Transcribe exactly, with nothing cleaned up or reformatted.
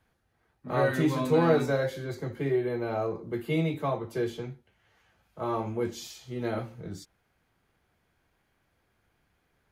Uh, Tecia well Torres known. actually just competed in a bikini competition, um, which, you know, is